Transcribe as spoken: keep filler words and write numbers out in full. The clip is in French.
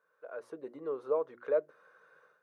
à ceux des dinosaures du clade